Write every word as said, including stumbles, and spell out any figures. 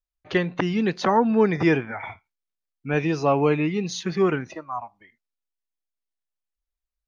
Akantiyen ttɛummun di rrbeḥ, ma d iẓawaliyen ssuturen tin n Rebbi.